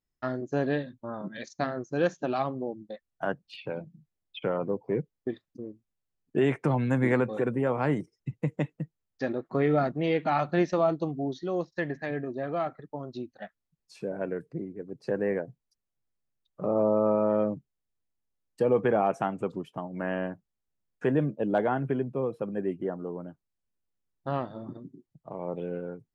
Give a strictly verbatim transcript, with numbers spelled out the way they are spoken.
Answer है, हाँ इसका आंसर है सलाम बॉम्बे। अच्छा, चलो फिर। बिल्कुल। एक तो हमने भी गलत बिल्कुल। कर दिया भाई। चलो कोई बात नहीं, एक आखिरी सवाल तुम पूछ लो, उससे डिसाइड हो जाएगा आखिर कौन जीत रहा है। चलो ठीक है, फिर चलेगा। अ, चलो फिर आसान से पूछता हूँ मैं। फिल्म लगान फिल्म तो सबने देखी है हम लोगों ने। हाँ हाँ हाँ। और